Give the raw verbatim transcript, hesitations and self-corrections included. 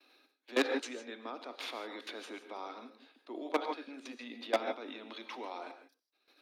Während sie an den Marterpfahl gefesselt waren, beobachteten sie die Indianer bei ihrem Ritual.